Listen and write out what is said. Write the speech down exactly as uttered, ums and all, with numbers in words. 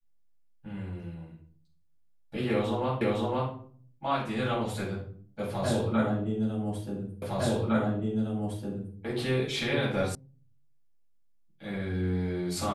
Hmm. Peki o zaman o zaman Maldini Ramos dedin defans Evet, olarak. Maldini Ramos dedim. Defans Evet, olarak. Maldini Ramos dedim. Peki şeye ne dersin? Ee,